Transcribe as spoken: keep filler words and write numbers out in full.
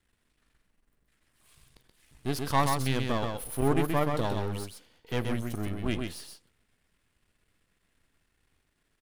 This costs me about forty-five dollars every three weeks.